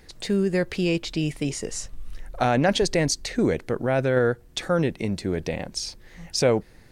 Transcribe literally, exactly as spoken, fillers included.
to their PhD thesis? Uh, not just dance to it, but rather turn it into a dance. So